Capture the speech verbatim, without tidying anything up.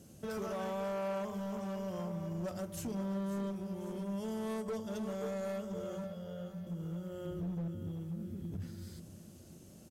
وأتوب إليك